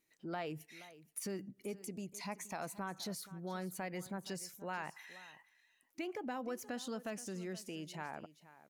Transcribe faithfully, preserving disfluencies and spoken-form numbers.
life, to it to be textile. It's not just one side. It's not just flat. Think about what special effects does your stage have?